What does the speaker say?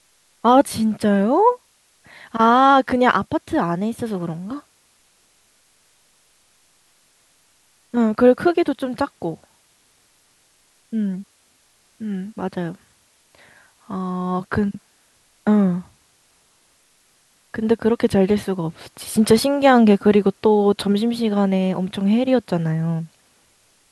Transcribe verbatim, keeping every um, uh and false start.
아, 진짜요? 아, 그냥 아파트 안에 있어서 그런가? 응, 그리고 크기도 좀 작고. 응, 응, 맞아요. 아, 그, 응. 근데 그렇게 잘 될 수가 없었지. 진짜 신기한 게, 그리고 또 점심시간에 엄청 헬이었잖아요.